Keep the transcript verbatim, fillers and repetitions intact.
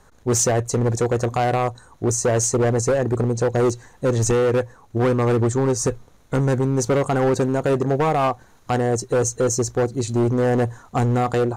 والساعة الثامنة بتوقيت القاهرة والساعة السابعة مساء بكل من توقيت الجزائر والمغرب وتونس. أما بالنسبة للقنوات الناقلة المباراة قناة اس اس سبورت اتش دي اثنين الناقل